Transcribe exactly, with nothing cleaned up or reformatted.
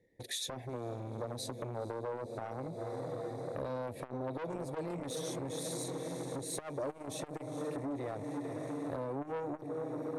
الشحن وبمشي في الموضوع دوت معاهم. آه، فالموضوع بالنسبة لي مش مش مش صعب أوي، مش هيدك كبير يعني. آه، و-